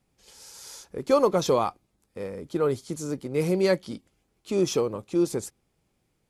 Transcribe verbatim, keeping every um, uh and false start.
今日の箇所は、えー、昨日に引き続きネヘミヤ記きゅう章のきゅう節